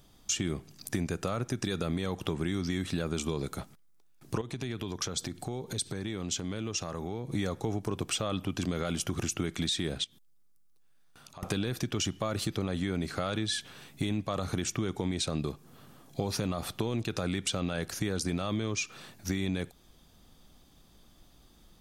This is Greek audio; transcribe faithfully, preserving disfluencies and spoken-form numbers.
την Τετάρτη τριάντα μία Οκτωβρίου δύο χιλιάδες δώδεκα. Πρόκειται για το δοξαστικό εσπερίον σε μέλος αργό Ιακώβου πρωτοψάλτου της Μεγάλης του Χριστού Εκκλησίας. Ατελεύτητος υπάρχει των Αγίων η χάρις, ειν παρά Χριστού εκομίσαντο, όθεν αυτόν και τα λείψανα εκθείας δυνάμεως, διεινε